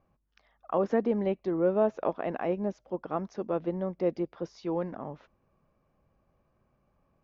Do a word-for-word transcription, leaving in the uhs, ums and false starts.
Außerdem legte Rivers auch ein eigenes Programm zur Überwindung der Depression auf.